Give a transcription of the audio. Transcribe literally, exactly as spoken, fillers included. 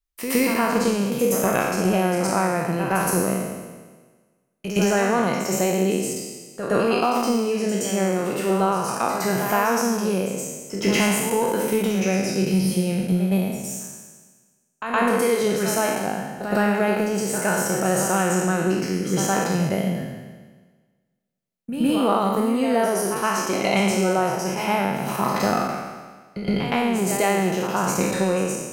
Food packaging is a product in the areas I regularly battle with. It is ironic, to say the least, that we often use a material which will last up to a thousand years to transport the food and drinks we consume in minutes. I'm a diligent recycler, but I'm regularly disgusted by the size of my weekly recycling bin. Meanwhile, the new levels of plastic that enter your life as a parent are fucked up. An endless deluge of plastic toys,